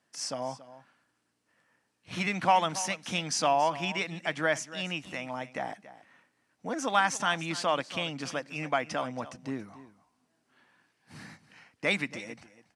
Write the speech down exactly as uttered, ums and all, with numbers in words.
Saul. He didn't call him King Saul. He didn't address anything like that. When's the last time you saw the king just let anybody tell him what to do? David did.